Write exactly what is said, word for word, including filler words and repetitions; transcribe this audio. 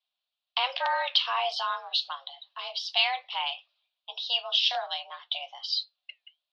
Emperor Taizong responded, "I have spared Pei, and he will surely not do this."